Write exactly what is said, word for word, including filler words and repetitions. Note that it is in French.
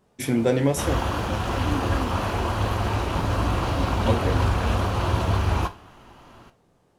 Film d'animation. Ok.